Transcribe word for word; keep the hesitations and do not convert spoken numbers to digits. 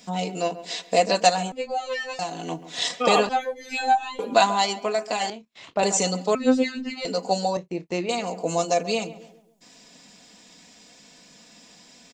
Ay, no, voy a tratar a la gente como no, pero vas a ir por la calle pareciendo un policía, viendo cómo vestirte bien o cómo andar bien.